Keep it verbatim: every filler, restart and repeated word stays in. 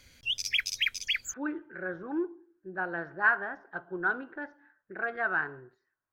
Full resum de les dades econòmiques rellevants.